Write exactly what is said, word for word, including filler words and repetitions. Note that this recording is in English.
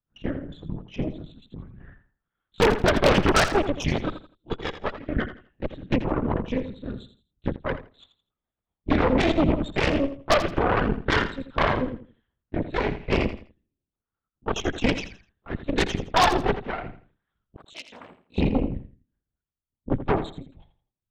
curious of what Jesus is doing there. So let's go directly to Jesus. Look at what here. It's a big one what Jesus is to praise. You know, maybe he was standing by the door and the Pharisees called him and said, hey, what's your teacher? I think that you follow this guy. What's he doing? Eating with those people.